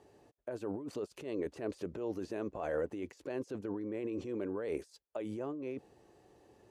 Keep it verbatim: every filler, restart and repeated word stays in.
As a ruthless king attempts to build his empire at the expense of the remaining human race, a young ape